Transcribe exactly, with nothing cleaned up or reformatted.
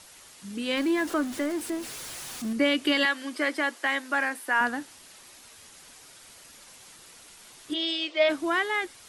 Viene y acontece de que la muchacha está embarazada y dejó a la